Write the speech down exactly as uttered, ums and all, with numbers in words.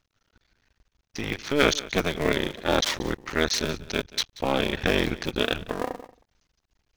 The first category as represented by Hail to the Emperor!